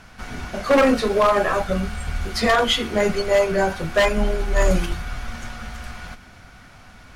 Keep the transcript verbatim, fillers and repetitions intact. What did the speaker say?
According to Warren Upham, the township may be named after Bangor, Maine.